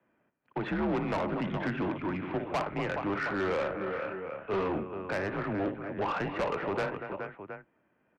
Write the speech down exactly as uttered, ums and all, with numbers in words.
我其实我脑子里一直有有一幅画面，就是呃，感觉就是我我很小的时候在。